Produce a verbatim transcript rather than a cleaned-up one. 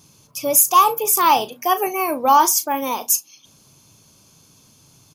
To stand beside Governor Ross Barnett.